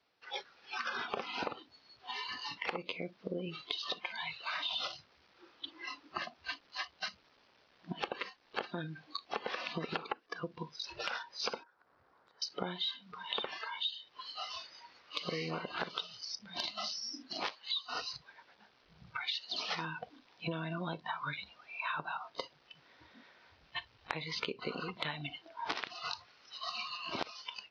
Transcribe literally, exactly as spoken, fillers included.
Very carefully, just a dry brush. Like on what you do with opals. Just brush and brush and brush till your brushes, brushes, brushes, whatever the brushes we have. You know, I don't like that word anyway. How about I just keep the diamond in the rough.